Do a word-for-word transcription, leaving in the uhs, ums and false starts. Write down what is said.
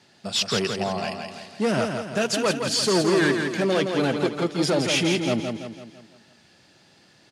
a straight, straight line. line. Yeah, yeah, that's, that's what is so weird. Kind of like when I put cookies on a sheet and I'm